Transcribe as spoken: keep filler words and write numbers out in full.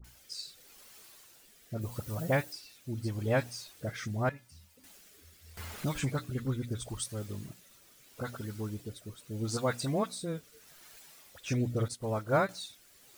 одухотворять, удивлять, кошмарить. Ну, в общем, как в любой вид искусства, я думаю. Как в любой вид искусства. Вызывать эмоции, к чему-то располагать,